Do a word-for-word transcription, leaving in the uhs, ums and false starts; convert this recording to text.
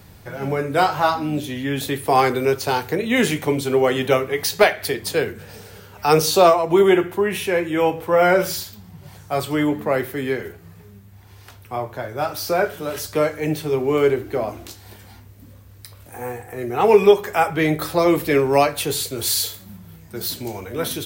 And when that happens, you usually find an attack, and it usually comes in a way you don't expect it to. And so we would appreciate your prayers as we will pray for you. Okay, that said, let's go into the Word of God. Uh, amen. I want to look at being clothed in righteousness this morning. Let's just